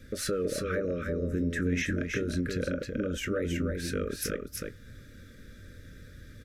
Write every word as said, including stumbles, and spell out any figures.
also so a high level, high level of intuition that goes into, into most writing, so, so it's like